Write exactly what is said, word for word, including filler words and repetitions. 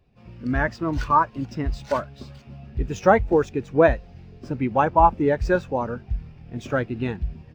the maximum hot, intense sparks. If the strike force gets wet, simply wipe off the excess water and strike again.